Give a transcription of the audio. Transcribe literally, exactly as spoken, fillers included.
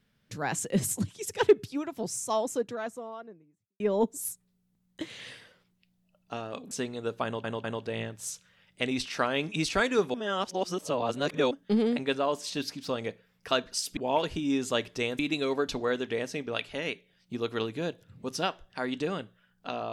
dresses. Like he's got a beautiful salsa dress on and these heels. Uh, singing the final, final, final dance, and he's trying, he's trying to avoid mm-hmm. and Gonzalez just keeps telling it like, while he is like dancing over to where they're dancing, be like, "Hey, you look really good. What's up? How are you doing?" Uh,